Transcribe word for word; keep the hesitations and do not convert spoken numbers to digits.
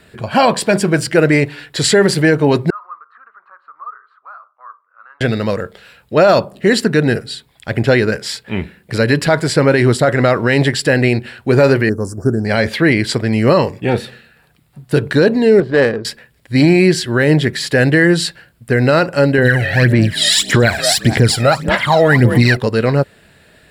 How expensive it's going to be to service a vehicle with not one but two different types of motors. Well, or an engine and a motor. Well, here's the good news. I can tell you this, because mm. I did talk to somebody who was talking about range extending with other vehicles, including the i three, something you own. Yes. The good news is these range extenders, they're not under heavy stress because they're not powering a vehicle. They don't have